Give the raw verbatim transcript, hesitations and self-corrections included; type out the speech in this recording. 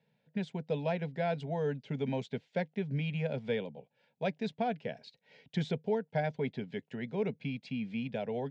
This with the light of God's Word through the most effective media available, like this podcast. To support Pathway to Victory, go to p t v dot org